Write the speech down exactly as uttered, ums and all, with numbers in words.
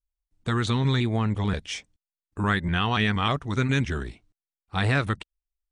There is only one glitch. Right now I am out with an injury. I have a